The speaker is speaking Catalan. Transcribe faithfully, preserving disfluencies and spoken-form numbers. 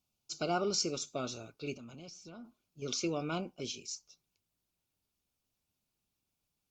Esperava la seva esposa, Clitemnestra, i el seu amant, Egist.